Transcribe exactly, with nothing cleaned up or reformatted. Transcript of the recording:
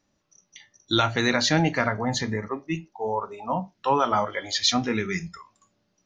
La Federación Nicaragüense de Rugby coordinó toda la organización del evento.